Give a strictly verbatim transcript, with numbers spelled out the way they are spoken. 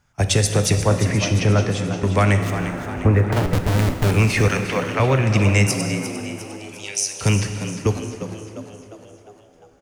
Acea situație poate fi și în celelalte urbane, unde înfiorător, la orele dimineții, când locul